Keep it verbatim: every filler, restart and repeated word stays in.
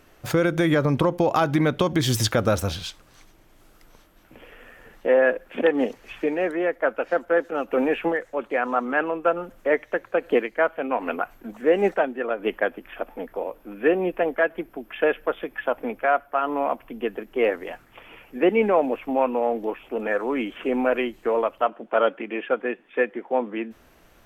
Φέρετε για τον τρόπο αντιμετώπισης της κατάστασης. Ε, Θέμη, στην Εύβοια καταρχάς πρέπει να τονίσουμε ότι αναμένονταν έκτακτα καιρικά φαινόμενα. Δεν ήταν δηλαδή κάτι ξαφνικό. Δεν ήταν κάτι που ξέσπασε ξαφνικά πάνω από την κεντρική Εύβοια. Δεν είναι όμως μόνο ο όγκος του νερού, οι χήμαροι και όλα αυτά που παρατηρήσατε σε τυχόν βίντεο